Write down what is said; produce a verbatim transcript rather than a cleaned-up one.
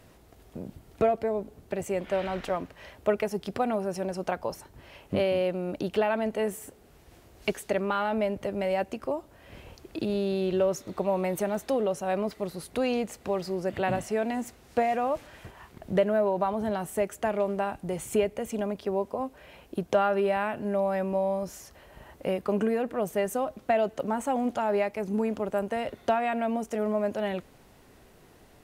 propio presidente Donald Trump, porque su equipo de negociación es otra cosa. Uh-huh. eh, y claramente es extremadamente mediático y, los, como mencionas tú, lo sabemos por sus tweets, por sus declaraciones, pero de nuevo, vamos en la sexta ronda de siete, si no me equivoco, y todavía no hemos eh, concluido el proceso, pero más aún todavía, que es muy importante, todavía no hemos tenido un momento en el